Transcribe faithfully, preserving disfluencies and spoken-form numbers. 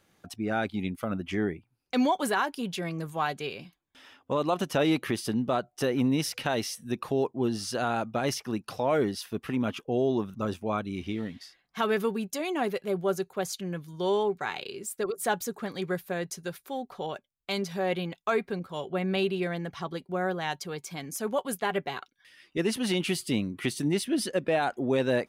to be argued in front of the jury. And what was argued during the voir dire? Well, I'd love to tell you, Kristen, but uh, in this case, the court was uh, basically closed for pretty much all of those voir dire hearings. However, we do know that there was a question of law raised that was subsequently referred to the full court and heard in open court where media and the public were allowed to attend. So what was that about? Yeah, this was interesting, Kristen. This was about whether